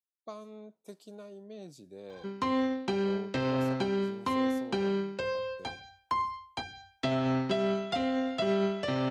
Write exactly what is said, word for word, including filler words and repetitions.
般的なイメージで人生相談とかって